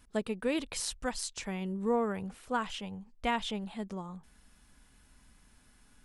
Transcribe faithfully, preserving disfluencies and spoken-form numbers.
like a great express train roaring, flashing, dashing headlong.